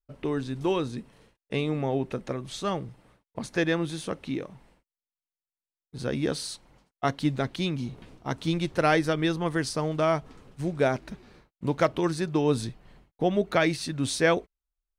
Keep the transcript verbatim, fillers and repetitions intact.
quatorze, doze, em uma outra tradução, nós teremos isso aqui, ó. Isaías, aqui da King, a King traz a mesma versão da Vulgata. No quatorze, doze, como caíste do céu,